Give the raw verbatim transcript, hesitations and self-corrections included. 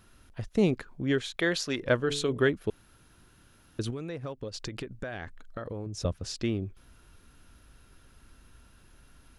I think we are scarcely ever so grateful as when they help us to get back our own self-esteem.